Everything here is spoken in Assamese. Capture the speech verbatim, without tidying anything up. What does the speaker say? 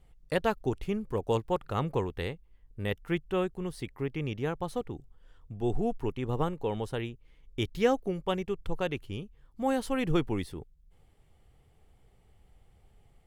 এটা কঠিন প্ৰকল্পত কাম কৰোঁতে নেতৃত্বই কোনো স্বীকৃতি নিদিয়াৰ পাছতো বহু প্ৰতিভাৱান কৰ্মচাৰী এতিয়াও কোম্পানীটোত থকা দেখি মই আচৰিত হৈ পৰিছোঁ।